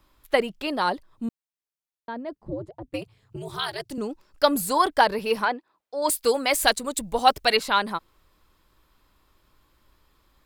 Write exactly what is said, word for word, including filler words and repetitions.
ਤਰੀਕੇ ਨਾਲ ਵਿਗਿਆਨਕ ਖੋਜ ਅਤੇ ਮੁਹਾਰਤ ਨੂੰ ਕਮਜ਼ੋਰ ਕਰ ਰਹੇ ਹਨ, ਉਸ ਤੋਂ ਮੈਂ ਸੱਚਮੁੱਚ ਬਹੁਤ ਪਰੇਸ਼ਾਨ ਹਾਂ।